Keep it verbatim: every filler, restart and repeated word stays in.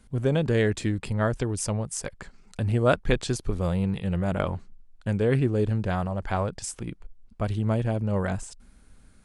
Within a day or two King Arthur was somewhat sick, and he let pitch his pavilion in a meadow, and there he laid him down on a pallet to sleep, but he might have no rest.